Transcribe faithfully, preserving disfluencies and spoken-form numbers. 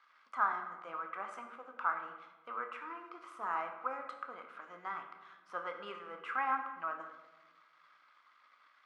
time that they were dressing for the party, they were trying to decide where to put it for the night, so that neither the tramp nor the